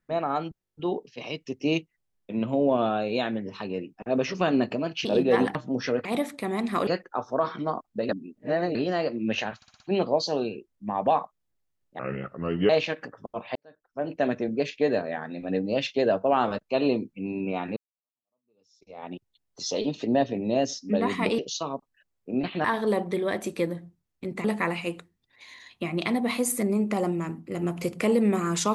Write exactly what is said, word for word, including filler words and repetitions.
كمان عنده في حته ايه، ان هو يعمل الحاجه دي. انا بشوفها ان كمان اكيد. الطريقه لا دي لا، في مشاركات عارف كمان هقول. افراحنا بجد هنا مش عارفين نتواصل مع بعض. يعني انا لا يشكك في فرحتك، فانت ما تبقاش كده، يعني ما نبقاش كده. طبعا انا بتكلم ان يعني بس يعني تسعين في المية في المية في الناس ده بقت حقيقي. بتصعب ان احنا. اغلب دلوقتي كده. انت لك على حاجة، يعني انا بحس ان انت لما لما بتتكلم مع شخص